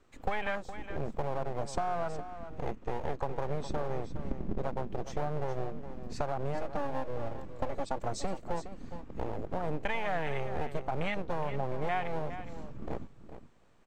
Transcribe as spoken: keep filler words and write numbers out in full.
escuelas, con horarios de sábado, este, el compromiso de, de la construcción del cerramiento del Colegio San Francisco, eh, una entrega de, de equipamiento mobiliario,